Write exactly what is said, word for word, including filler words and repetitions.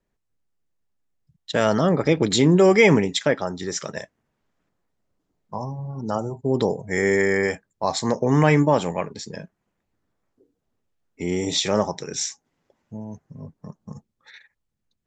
じゃあなんか結構人狼ゲームに近い感じですかね。ああ、なるほど。へえ。あ、そのオンラインバージョンがあるんですね。ええ、知らなかったです。うんうんうんうん。